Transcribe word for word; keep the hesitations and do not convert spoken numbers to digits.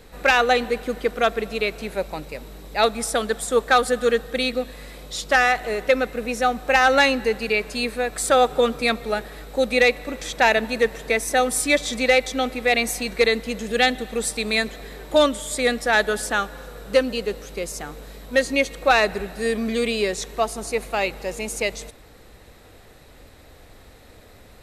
para além daquilo que a própria diretiva contempla. A audição da pessoa causadora de perigo está, tem uma previsão para além da diretiva que só a contempla com o direito de protestar a medida de proteção se estes direitos não tiverem sido garantidos durante o procedimento conducente à adoção da medida de proteção. Mas neste quadro de melhorias que possam ser feitas em sedes